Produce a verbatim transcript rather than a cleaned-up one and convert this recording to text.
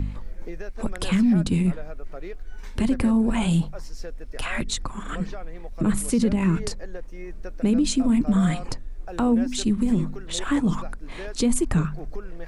What can we do? Better go away. Carriage gone. Must sit it out. Maybe she won't mind. Oh, she will. Shylock. Jessica.